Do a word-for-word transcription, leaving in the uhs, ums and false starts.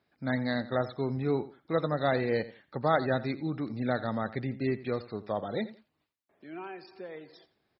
နိုင်ငံ Glasgow မြို့ ကုလသမဂ္ဂရဲ့ ကမ္ဘာ့ရာသီဥတုညီလာခံမှာ ကတိပေးပြောဆိုသွားပါတယ်။